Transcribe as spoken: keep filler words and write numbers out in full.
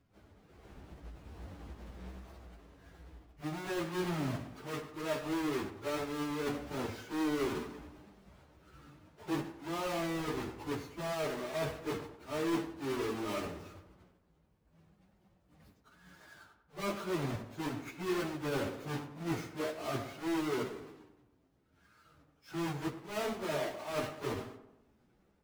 Dileğim toprağı gariyet taşı, kurtlar, kuşlar artık kayıp diyorlar. Bakın Türkiye'de tutmuş bir aşı, çocuklar da artık